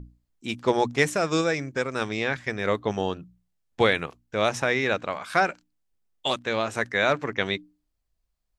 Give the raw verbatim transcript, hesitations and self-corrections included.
Y como que esa duda interna mía generó como un, bueno, ¿te vas a ir a trabajar o te vas a quedar? Porque a mí